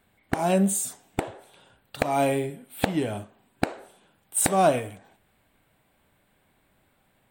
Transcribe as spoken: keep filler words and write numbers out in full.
eins, drei, vier, zwei.